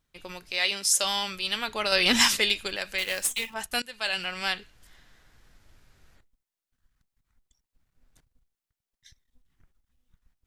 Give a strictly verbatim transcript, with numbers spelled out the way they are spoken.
como que hay un zombie, no me acuerdo bien la película, pero sí es bastante paranormal.